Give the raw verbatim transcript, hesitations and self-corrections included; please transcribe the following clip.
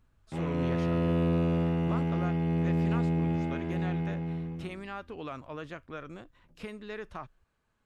sorunu yaşanıyor. Bankalar ve finans kuruluşları genelde teminatı olan alacaklarını kendileri tahmin